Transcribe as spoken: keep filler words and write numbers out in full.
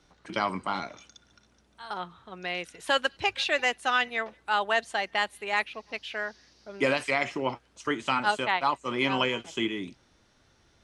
two thousand five. Oh, amazing. So the picture that's on your uh, website, that's the actual picture? From yeah, that's the actual street sign itself. Okay. Also the inlay okay. of the C D.